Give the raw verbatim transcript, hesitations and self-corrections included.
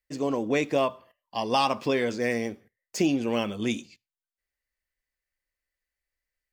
is going to wake up a lot of players and teams around the league.